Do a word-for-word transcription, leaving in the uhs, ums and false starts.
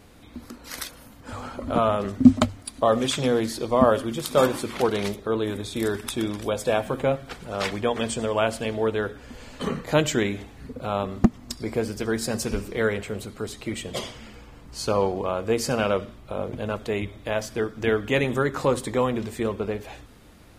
Um, our missionaries of ours, we just started supporting earlier this year to West Africa. Uh, we don't mention their last name or their country um, because it's a very sensitive area in terms of persecution. So uh, they sent out a, uh, an update. Asked they're they're getting very close to going to the field, but they've